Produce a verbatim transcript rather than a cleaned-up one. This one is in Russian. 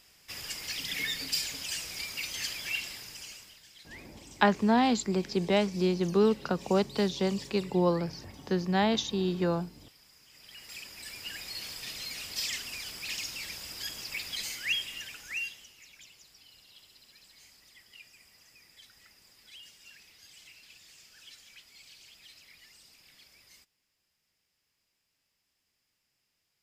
А знаешь, для тебя здесь был какой-то женский голос. Ты знаешь ее?